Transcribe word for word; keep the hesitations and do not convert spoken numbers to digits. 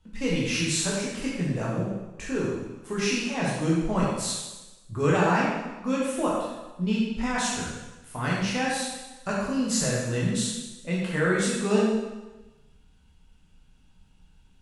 Pity she's such a kickin' devil, too, for she has good points. Good eye, good foot, neat pasture, fine chest, a clean set of limbs, and carries a good